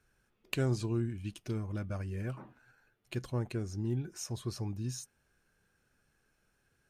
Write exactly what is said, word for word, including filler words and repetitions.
quinze rue Victor Labarrière, quatre-vingt-quinze mille cent soixante-dix